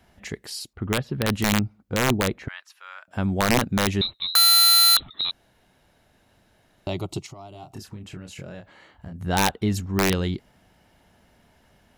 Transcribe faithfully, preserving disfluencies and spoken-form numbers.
metrics: progressive edging, early weight transfer, and one that measures. They got to try it out this winter in Australia, and that is really